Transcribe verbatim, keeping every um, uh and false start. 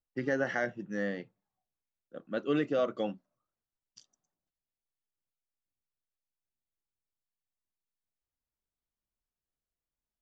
في كده حاجة في دماغي. طب ما تقول لي كده أرقام.